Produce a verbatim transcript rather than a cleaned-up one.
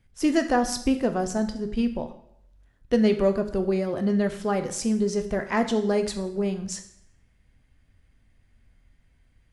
See that thou speak of us unto the people." Then they broke up the wheel, and in their flight it seemed as if their agile legs were wings.